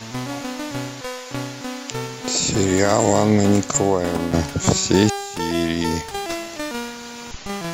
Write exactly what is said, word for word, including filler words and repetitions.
сериал анна николаевна все серии